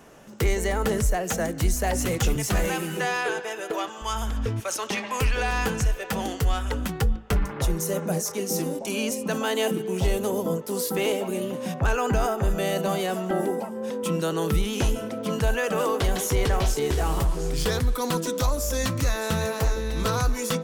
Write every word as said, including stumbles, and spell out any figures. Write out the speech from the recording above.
Des airs de salsa, dis ça c'est comme ça. Tu n'es pas lambda, bébé crois-moi. De toute façon tu bouges là, c'est fait pour moi. Tu ne sais pas ce qu'ils se disent. Ta manière de bouger nous rend tous fébriles. Mal on dort me met dans l'amour. Tu me donnes envie, tu me donnes le dos. Viens c'est danser, danse. J'aime comment tu danses bien. Ma musique